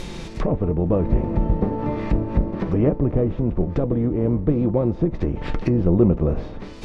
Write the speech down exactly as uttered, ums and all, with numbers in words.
Profitable boating. The application for W M B one sixty is limitless.